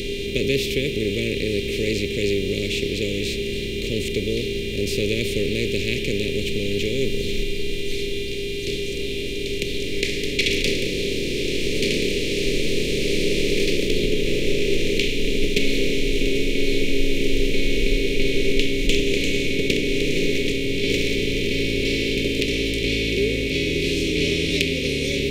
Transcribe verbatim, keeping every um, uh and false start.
But this trip, we weren't in a crazy, crazy rush. It was always comfortable, and so therefore it made the hacking that much more enjoyable.